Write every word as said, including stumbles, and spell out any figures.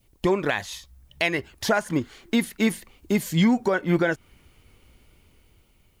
Don't rush. And uh, trust me, if if if you go, you're gonna